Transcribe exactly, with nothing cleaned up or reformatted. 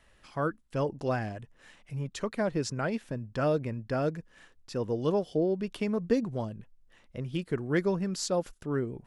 Hart felt glad, and he took out his knife and dug and dug till the little hole became a big one, and he could wriggle himself through.